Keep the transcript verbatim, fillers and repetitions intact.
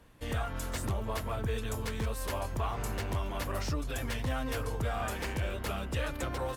Я снова поверил в ее словам. Мама, прошу, ты меня не ругай. Эта детка просто